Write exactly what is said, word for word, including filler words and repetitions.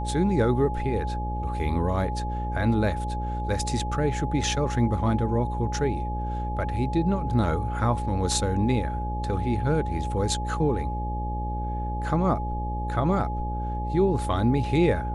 Soon the ogre appeared, looking right and left, lest his prey should be sheltering behind a rock or tree. But he did not know Halfman was so near till he heard his voice calling, "Come up, come up, you'll find me here."